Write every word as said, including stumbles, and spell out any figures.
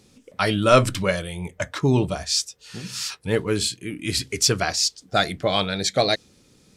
I loved wearing a cool vest. Mm. And it was, it's, it's a vest that you put on and it's got like